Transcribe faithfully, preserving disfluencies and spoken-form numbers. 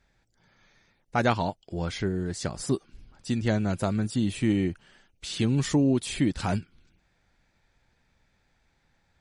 大家好，我是小四。今天呢，咱们继续评书趣谈。